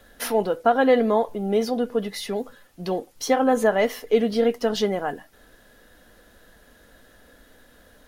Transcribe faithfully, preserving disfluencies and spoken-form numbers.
Il fonde parallèlement une maison de production dont Pierre Lazareff est le directeur général.